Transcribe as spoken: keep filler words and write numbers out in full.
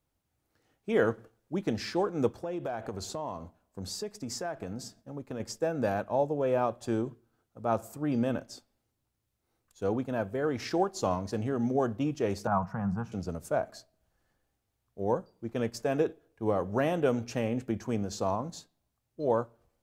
Here, we can shorten the playback of a song from sixty seconds, and we can extend that all the way out to about three minutes. So we can have very short songs and hear more D J-style transitions and effects. Or we can extend it to a random change between the songs, or